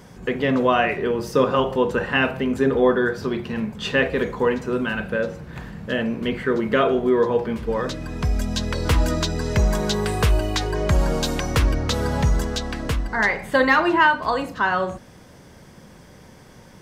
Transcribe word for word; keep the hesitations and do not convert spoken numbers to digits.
Again, why it was so helpful to have things in order so we can check it according to the manifest and make sure we got what we were hoping for. All right, so now we have all these piles.